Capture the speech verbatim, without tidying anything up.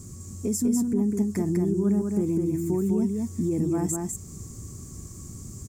Es una planta carnívora perennifolia y herbácea.